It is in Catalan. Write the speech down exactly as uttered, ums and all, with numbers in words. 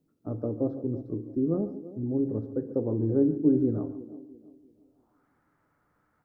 etapes constructives amb un respecte pel disseny original.